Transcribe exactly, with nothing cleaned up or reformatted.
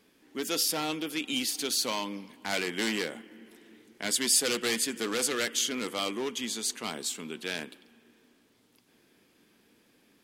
with the sound of the Easter song, Alleluia, as we celebrated the resurrection of our Lord Jesus Christ from the dead.